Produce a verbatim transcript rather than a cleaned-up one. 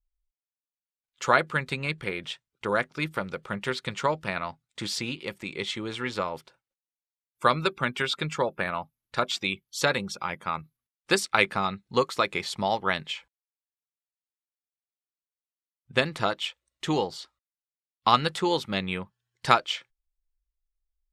Try printing a page directly from the printer's control panel to see if the issue is resolved. From the printer's control panel, touch the Settings icon. This icon looks like a small wrench. Then touch Tools. On the Tools menu, touch